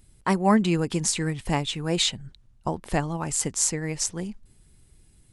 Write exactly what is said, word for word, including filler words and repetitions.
I warned you against your infatuation, old fellow, I said seriously.